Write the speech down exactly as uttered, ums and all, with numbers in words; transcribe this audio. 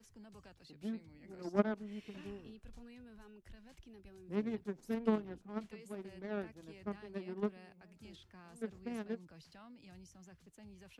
Na bogato się przyjmuje gości. I proponujemy wam krewetki na białym winie. I to jest takie danie, które Agnieszka serwuje swoim gościom i oni są zachwyceni zawsze.